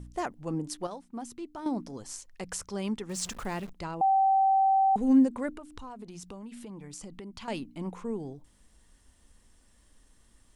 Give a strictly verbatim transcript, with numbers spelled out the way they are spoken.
"That woman's wealth must be boundless," exclaimed aristocratic Dowager, whom the grip of poverty's bony fingers had been tight and cruel.